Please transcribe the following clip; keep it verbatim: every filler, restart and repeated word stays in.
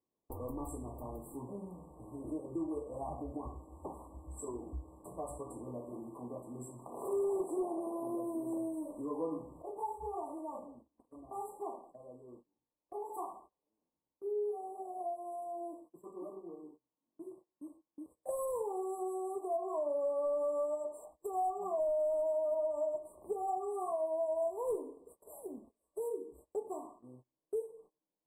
or nothing at all. Do it, I have one. So, passport is like a congratulations. You are going. Passport.